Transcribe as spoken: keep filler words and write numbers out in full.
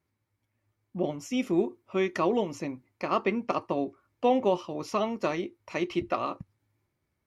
黃師傅去九龍城賈炳達道幫個後生仔睇跌打